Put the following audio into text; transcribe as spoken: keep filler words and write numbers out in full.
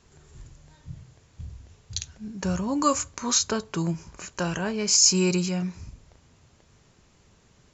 дорога в пустоту вторая серия